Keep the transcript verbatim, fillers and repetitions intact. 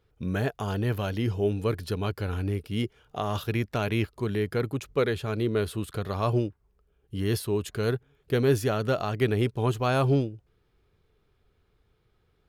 میں آنے والی ہوم ورک جمع کرانے کی آخری تاریخ کو لے کر کچھ پریشانی محسوس کر رہا ہوں، یہ سوچ کر کہ میں زیادہ آگے نہیں پہنچ پایا ہوں۔